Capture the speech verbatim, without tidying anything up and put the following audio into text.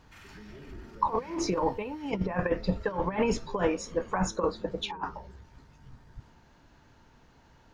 Corenzio vainly endeavored to fill Reni's place in the frescoes for the chapel.